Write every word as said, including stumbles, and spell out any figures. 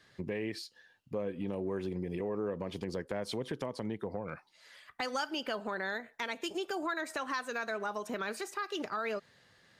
base, but you know, where's he going to be in the order? A bunch of things like that. So what's your thoughts on Nico Hoerner? I love Nico Hoerner, and I think Nico Hoerner still has another level to him. I was just talking to Ariel